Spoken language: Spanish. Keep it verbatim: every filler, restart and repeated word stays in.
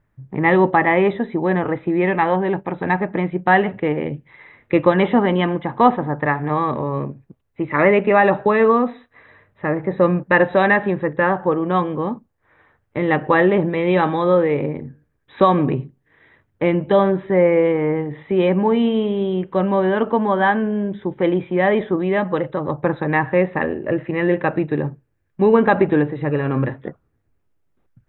en algo para ellos, y bueno, recibieron a dos de los personajes principales que, que con ellos venían muchas cosas atrás, ¿no? O, si sabes de qué van los juegos, sabes que son personas infectadas por un hongo, en la cual es medio a modo de zombie. Entonces, sí, es muy conmovedor cómo dan su felicidad y su vida por estos dos personajes al, al final del capítulo. Muy buen capítulo ese, ya que lo nombraste.